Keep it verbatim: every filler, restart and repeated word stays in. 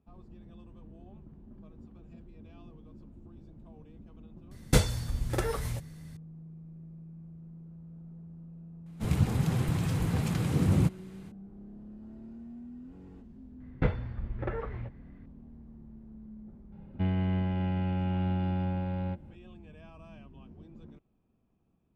I was getting a little bit warm, but it's a bit happier now that we've got some freezing cold air coming into it.